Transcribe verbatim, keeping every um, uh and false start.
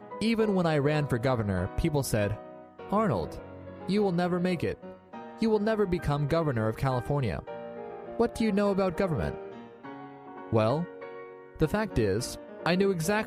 Even when I ran for governor, people said, "Arnold, you will never make it. You will never become governor of California. What do you know about government?" Well, the fact is, I knew exactly